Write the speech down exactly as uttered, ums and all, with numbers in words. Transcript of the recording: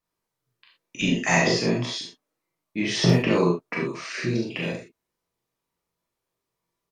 In essence, you set out to filter